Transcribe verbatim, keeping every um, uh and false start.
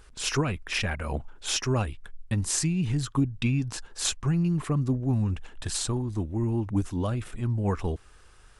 Strike, shadow, strike, and see his good deeds springing from the wound to sow the world with life immortal.